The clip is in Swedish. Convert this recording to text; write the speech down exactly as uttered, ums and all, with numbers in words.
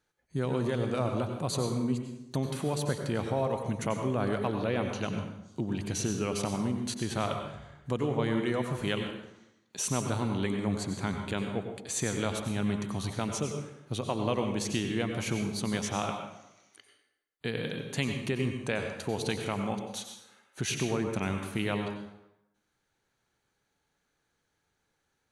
Ja, och gällande överlapp, alltså mitt, de två aspekter jag har och min trouble är ju alla egentligen olika sidor av samma mynt. Det är så här, vadå, vad gjorde jag för fel? Snabb handling, långsam tanken och ser lösningar med inte konsekvenser. Alltså alla de beskriver ju en person som är så här, eh, tänker inte två steg framåt, förstår inte när han gjort fel,